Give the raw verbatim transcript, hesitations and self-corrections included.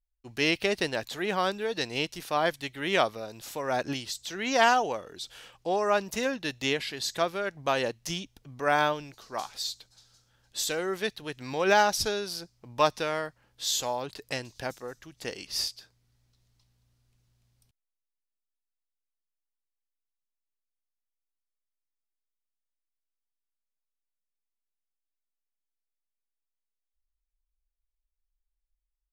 to bake it in a three hundred eighty-five degree oven for at least three hours or until the dish is covered by a deep brown crust. Serve it with molasses, butter, salt, and pepper to taste.